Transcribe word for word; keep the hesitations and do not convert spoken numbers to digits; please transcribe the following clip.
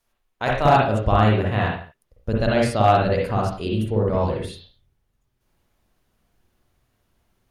I thought of buying the hat, but then I saw that it cost eighty-four dollars.